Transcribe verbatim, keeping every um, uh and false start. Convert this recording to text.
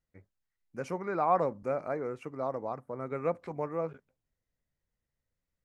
ده شغل العرب ده، ايوه ده شغل العرب، عارفه انا جربته مره.